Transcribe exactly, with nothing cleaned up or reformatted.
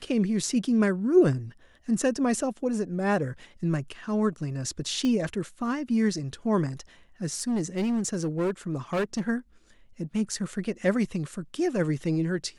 came here seeking my ruin, and said to myself, what does it matter in my cowardliness? But she, after five years in torment, as soon as anyone says a word from the heart to her, it makes her forget everything, forgive everything in her